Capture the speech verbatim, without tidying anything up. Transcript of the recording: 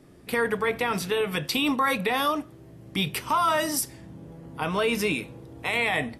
character breakdown instead of a team breakdown because I'm lazy and